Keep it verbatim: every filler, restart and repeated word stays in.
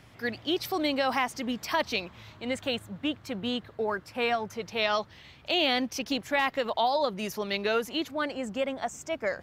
Each flamingo has to be touching, in this case, beak to beak or tail to tail. And to keep track of all of these flamingos, each one is getting a sticker.